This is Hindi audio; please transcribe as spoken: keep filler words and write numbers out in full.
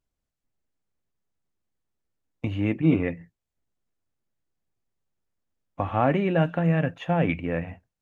ये भी है। पहाड़ी इलाका यार, अच्छा आइडिया है।